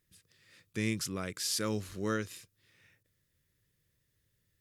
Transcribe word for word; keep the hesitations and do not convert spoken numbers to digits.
things like self-worth,